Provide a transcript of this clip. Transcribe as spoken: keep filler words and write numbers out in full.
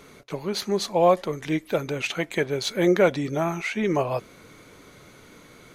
Tourismusort und liegt an der Strecke des Engadiner Skimarathons.